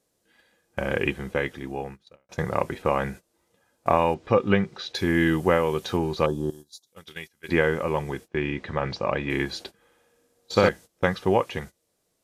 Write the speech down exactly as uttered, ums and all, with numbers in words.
uh, even vaguely warm, so I think that'll be fine. I'll put links to where all the tools I used underneath the video, along with the commands that I used. So, thanks for watching.